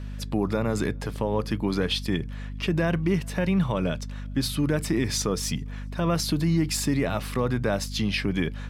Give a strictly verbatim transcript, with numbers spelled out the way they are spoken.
بردن از اتفاقات گذشته که در بهترین حالت به صورت احساسی توسط یک سری افراد دستچین شده